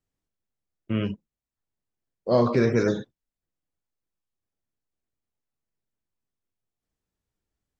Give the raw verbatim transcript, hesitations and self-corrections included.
امم. اه، كده كده.